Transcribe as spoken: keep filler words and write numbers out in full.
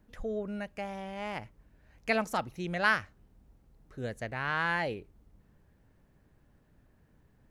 ทุนนะแกแกลองสอบอีกทีไหมล่ะเผื่อจะได้